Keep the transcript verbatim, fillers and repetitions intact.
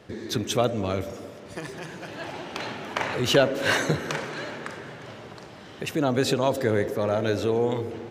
Zum zweiten Mal. Ich, hab, ich bin ein bisschen aufgeregt, weil alle so